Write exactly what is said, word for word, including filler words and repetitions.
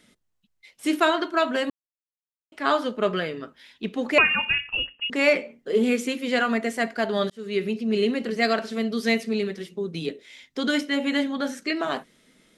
Se fala do problema, causa o problema. E por que? Porque em Recife, geralmente, essa época do ano chovia vinte milímetros e agora está chovendo duzentos milímetros por dia. Tudo isso devido às mudanças climáticas.